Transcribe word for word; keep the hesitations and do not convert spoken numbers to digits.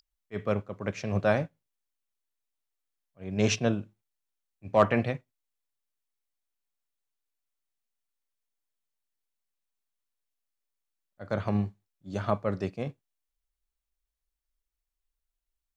Paper का production होता है और ये नेशनल इम्पॉर्टेंट है। अगर हम यहाँ पर देखें